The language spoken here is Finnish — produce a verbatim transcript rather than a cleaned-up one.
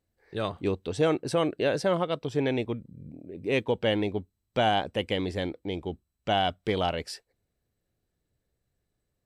Joo. juttu. Se on, se, on, ja se on hakattu sinne niin kuin E K P:n niin kuin päätekemisen niin kuin pääpilariksi.